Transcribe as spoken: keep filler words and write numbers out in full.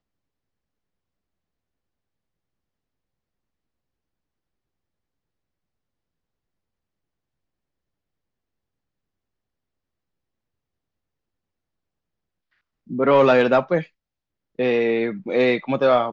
Bro, la verdad, pues, eh, eh, ¿cómo te va?